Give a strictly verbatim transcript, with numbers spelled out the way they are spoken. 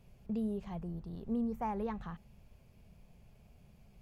ดีค่ะดีดีมีมีแฟนหรือยังคะ